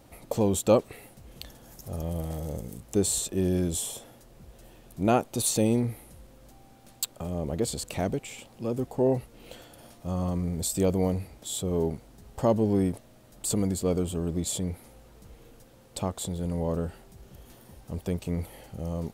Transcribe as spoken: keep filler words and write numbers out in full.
closed up. Uh, this is not the same, um, I guess it's cabbage leather coral. Um, it's the other one, so probably some of these leathers are releasing toxins in the water, I'm thinking. Um,